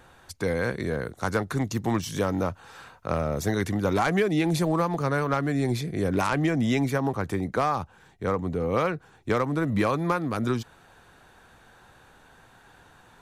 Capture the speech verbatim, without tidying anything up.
때 예, 가장 큰 기쁨을 주지 않나 아, 생각이 듭니다. 라면 이행시 오늘 한번 가나요? 라면 이행시? 예, 라면 이행시 한번 갈 테니까 여러분들 여러분들은 면만 만들어 주.